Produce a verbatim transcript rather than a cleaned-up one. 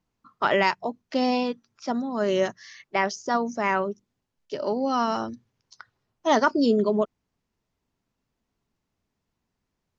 gọi là ok, xong rồi đào sâu vào kiểu uh, là góc nhìn của một